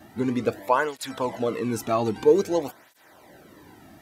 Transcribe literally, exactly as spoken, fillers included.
going to be the final two Pokemon in this battle. They're both level